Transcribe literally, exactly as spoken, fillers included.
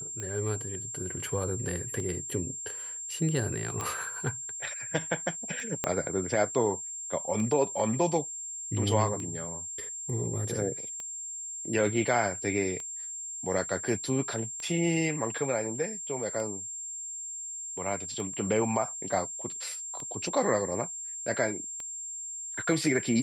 레알 마드리드를 좋아하는데 되게 좀 신기하네요. 맞아요. 근데 제가 또 그 언더 언더독 좀 음, 좋아하거든요. 어, 그래서 맞아요. 여기가 되게 뭐랄까 그 두 강팀만큼은 아닌데 좀 약간 뭐라 해야 되지? 좀, 좀 매운맛? 그러니까 고, 고- 고춧가루라 그러나? 약간 가끔씩 이렇게